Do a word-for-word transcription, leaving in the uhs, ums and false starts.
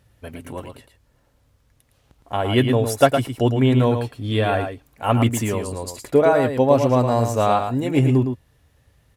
vytvoriť. A jednou z takých podmienok je aj ambicióznosť, ktorá je považovaná za nevyhnutnú